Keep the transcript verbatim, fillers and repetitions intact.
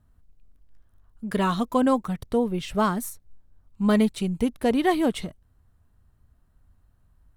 ગ્રાહકોનો ઘટતો વિશ્વાસ મને ચિંતિત કરી રહ્યો છે.